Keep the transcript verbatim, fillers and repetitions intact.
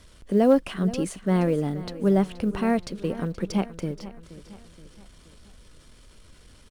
The lower counties of Maryland were left comparatively unprotected.